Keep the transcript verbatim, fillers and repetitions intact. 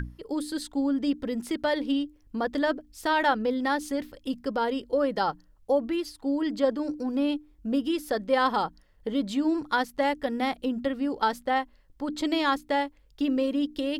उस स्कूल दी प्रिंसिपल ही मतलब साढ़ा मिलना सिर्फ इक बारी होए दा ओह् बी स्कूल जदूं उ'नें मिगी सद्देआ हा रिज्यूम आस्तै कन्नै इंटरव्यू आस्तै पुच्छने आस्तै कि मेरी केह्